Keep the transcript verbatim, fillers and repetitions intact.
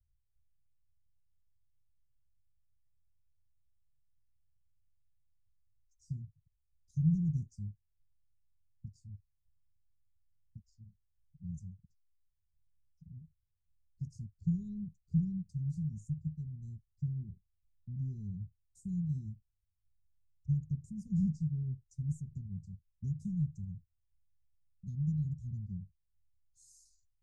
그치. 반대로 됐지. 그치. 그치. 맞아. 음, 그치. 그런, 그런 정신이 있었기 때문에 그 우리의 추억이 더욱더 풍성해지고 재밌었던 거지. 역행했잖아. 남들이랑 다른 게.